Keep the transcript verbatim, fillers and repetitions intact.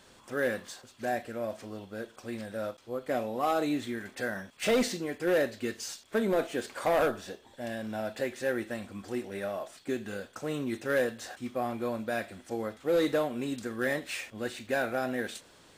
Threads. Let's back it off a little bit, clean it up. Well, it got a lot easier to turn. Chasing your threads gets pretty much just carves it and uh, takes everything completely off. Good to clean your threads. Keep on going back and forth. Really don't need the wrench unless you got it on there